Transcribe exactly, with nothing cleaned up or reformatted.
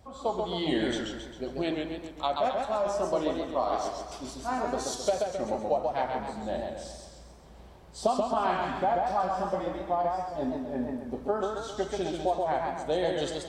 over the years that when I baptize somebody in Christ, there's kind of a spectrum of what happens next. Sometimes you baptize somebody in Christ, and, and the first description is what happens. They are just